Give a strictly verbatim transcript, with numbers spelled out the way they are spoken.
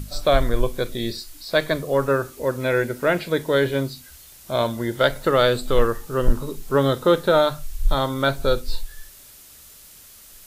Last time we looked at these second order ordinary differential equations. Um, we vectorized our Runge-Kutta um, method